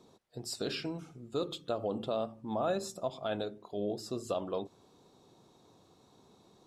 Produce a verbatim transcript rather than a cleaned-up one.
Inzwischen wird darunter meist auch eine große Sammlung